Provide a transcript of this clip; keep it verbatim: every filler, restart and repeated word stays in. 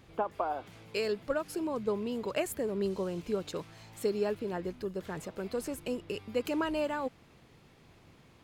etapas. El próximo domingo, este domingo veintiocho, sería el final del Tour de Francia. Pero entonces, ¿de qué manera